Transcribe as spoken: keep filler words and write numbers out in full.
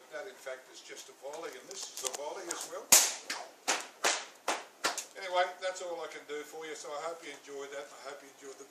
That in fact is just a volley, and this is a volley as well. Anyway, that's all I can do for you, so I hope you enjoyed that, and I hope you enjoyed the